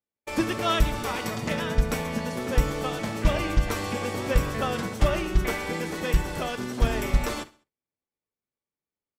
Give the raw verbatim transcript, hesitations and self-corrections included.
To the guiding light of hand, to the space cutting way, to the space cutting way, to the space cutting way.